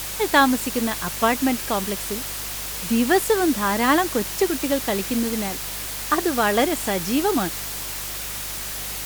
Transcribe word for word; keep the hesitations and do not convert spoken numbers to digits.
താമസിക്കുന്ന അപ്പാർട്ട്മെന്റ് കോംപ്ലക്സിൽ ദിവസവും ധാരാളം കൊച്ചുകുട്ടികൾ കളിക്കുന്നതിനാൽ അത് വളരെ സജീവമാണ്.